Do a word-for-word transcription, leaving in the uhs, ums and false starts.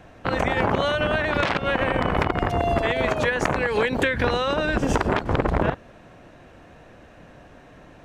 He's getting blown away by the wind. Amy's dressed in her winter clothes.